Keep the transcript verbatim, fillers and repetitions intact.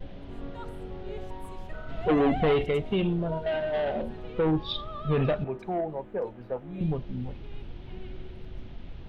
Từ thấy cái phim uh, câu Huyền Thoại Mùa Thu nó kiểu giống như một, một